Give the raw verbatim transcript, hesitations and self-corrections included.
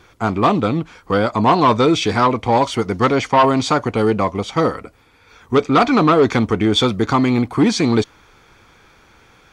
and London, where, among others, she held talks with the British Foreign Secretary Douglas Hurd. With Latin American producers becoming increasingly